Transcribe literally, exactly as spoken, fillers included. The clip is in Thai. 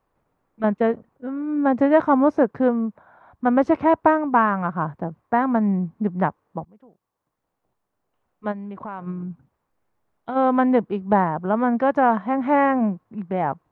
มันจะอืมมันจะได้ความรู้สึกคือมันไม่ใช่แค่แป้งบางอะค่ะแต่แป้งมันหนึบหนับบอกไม่ถูกมันมีความเออมันหนึบอีกแบบแล้วมันก็จะแห้งๆอีกแบบ